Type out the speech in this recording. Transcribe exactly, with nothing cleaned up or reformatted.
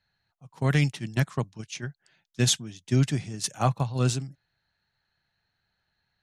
According to Necrobutcher, this was due to his alcoholism